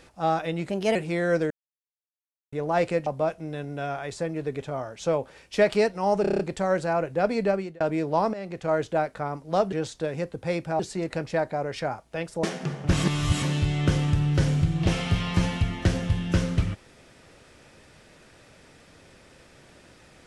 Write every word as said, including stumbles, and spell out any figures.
uh, and you can get it here. There's, if you like it, a button, and uh, I send you the guitar. So check it and all the guitars out at w w w dot lawman guitars dot com. Love to just uh, hit the PayPal to see you come check out our shop. Thanks a lot.